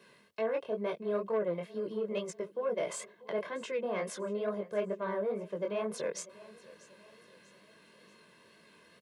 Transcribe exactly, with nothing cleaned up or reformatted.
Eric had met Neil Gordon a few evenings before this at a country dance where Neil had played the violin for the dancers.